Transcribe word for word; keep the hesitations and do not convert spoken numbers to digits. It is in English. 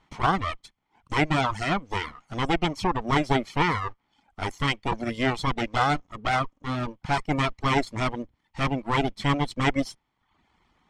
product they now have there. I know they've been sort of laissez-faire, I think, over the years, have they not, about um, packing that place and having having great attendance. Maybe it's